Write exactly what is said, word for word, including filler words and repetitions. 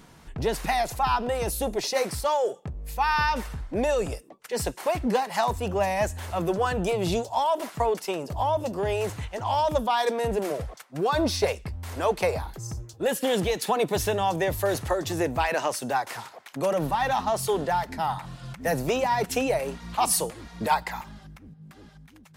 Just past five million Super Shakes sold. five million. Just a quick gut-healthy glass of the one gives you all the proteins, all the greens, and all the vitamins and more. One shake, no chaos. Listeners get twenty percent off their first purchase at Vita Hustle dot com. Go to Vita Hustle dot com. That's V I T A Hustle dot com.